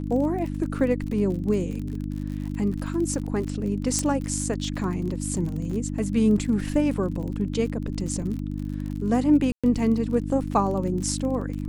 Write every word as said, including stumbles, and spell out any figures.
or if the critic be a Whig, and consequently dislikes such kind of similes as being too favourable to Jacobitism, let him be contented with the following story.